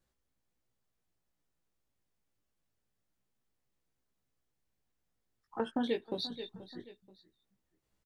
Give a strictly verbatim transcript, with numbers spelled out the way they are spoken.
Franchement, je l'ai processé.